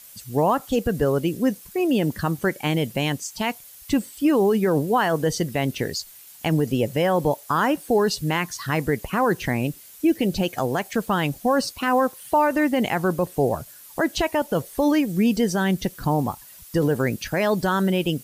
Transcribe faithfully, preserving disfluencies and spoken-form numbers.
raw capability with premium comfort and advanced tech to fuel your wildest adventures. And with the available iForce Max hybrid powertrain, you can take electrifying horsepower farther than ever before. Or check out the fully redesigned Tacoma, delivering trail-dominating